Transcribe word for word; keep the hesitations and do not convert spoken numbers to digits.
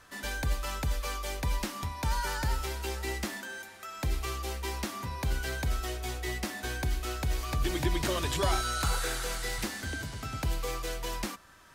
Then we, then we gonna drop.